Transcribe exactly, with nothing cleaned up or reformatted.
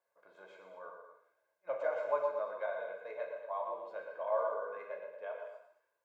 position where, you know, Josh Wood's another guy that if they had problems at guard or they had depth